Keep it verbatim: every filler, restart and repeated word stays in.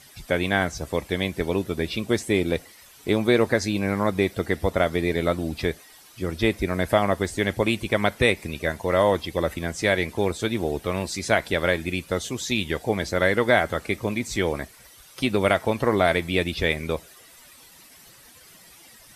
cittadinanza fortemente voluto dai cinque Stelle è un vero casino e non ho detto che potrà vedere la luce. Giorgetti non ne fa una questione politica ma tecnica, ancora oggi con la finanziaria in corso di voto non si sa chi avrà il diritto al sussidio, come sarà erogato, a che condizione, chi dovrà controllare e via dicendo.